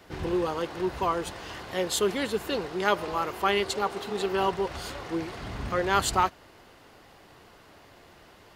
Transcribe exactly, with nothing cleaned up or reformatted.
Blue, I like blue cars. And so here's the thing, we have a lot of financing opportunities available. We are now stocked